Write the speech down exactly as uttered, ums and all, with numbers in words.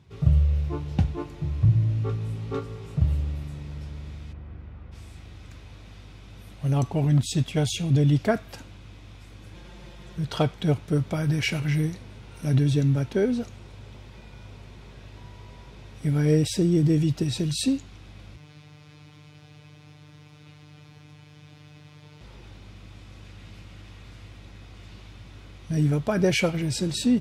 On a encore une situation délicate. Le tracteur ne peut pas décharger la deuxième batteuse. Il va essayer d'éviter celle-ci. Mais il ne va pas décharger celle-ci.